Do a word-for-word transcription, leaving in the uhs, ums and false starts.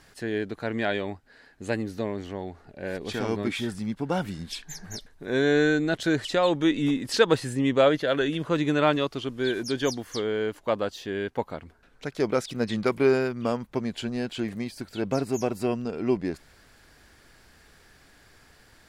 je dokarmiają, zanim zdążą e, osiągnąć. Chciałoby się z nimi pobawić. E, znaczy chciałoby i trzeba się z nimi bawić, ale im chodzi generalnie o to, żeby do dziobów e, wkładać e, pokarm. Takie obrazki na dzień dobry mam w Pomieszczynie, czyli w miejscu, które bardzo, bardzo lubię.